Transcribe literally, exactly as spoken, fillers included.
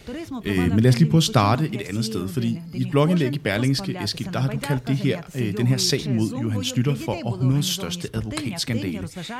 Øh, men lad os lige prøve at starte et andet sted, fordi i et blogindlæg i Berlingske, Eskild, der har du kaldt det her, øh, den her sag mod Johan Schlüter for århundredets største advokatskandale.